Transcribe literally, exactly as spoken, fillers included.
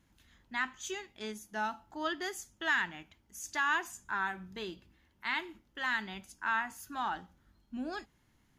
Neptune is the coldest planet. Stars are big and planets are small. Moon